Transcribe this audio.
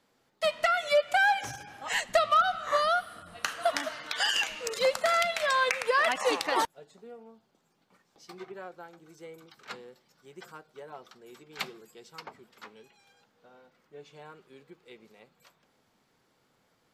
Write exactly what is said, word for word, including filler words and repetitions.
Gerçekten yeter. Tamam mı? Yeter yani gerçekten. Açılıyor mu? Şimdi birazdan gireceğimiz e, yedi kat yer altında yedi bin yıllık yaşam kültürünün e, yaşayan Ürgüp evine